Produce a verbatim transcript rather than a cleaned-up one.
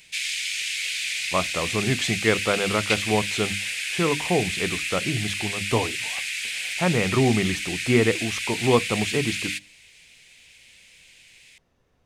Vastaus on yksinkertainen, rakas Watson. Sherlock Holmes edustaa ihmiskunnan toivoa. Häneen ruumillistuu tiedeusko, luottamus edisty...